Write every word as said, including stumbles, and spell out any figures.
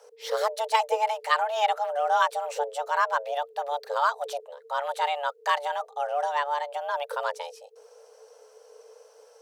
সাহায্য চাইতে গেলে কারোরই এরকম রূঢ় আচরণ সহ্য করা বা বিরক্ত বোধ হওয়া উচিত নয়। কর্মচারীর নক্কারজনক ও রূঢ় ব্যবহারের জন্য আমি ক্ষমা চাইছি।